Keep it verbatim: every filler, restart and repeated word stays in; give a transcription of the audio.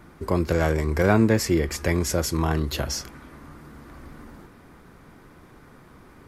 encontrar en grandes y extensas manchas.